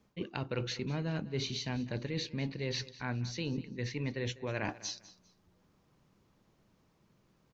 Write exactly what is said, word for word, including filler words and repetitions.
aproximada de seixanta-tres metres amb cinc decímetres quadrats.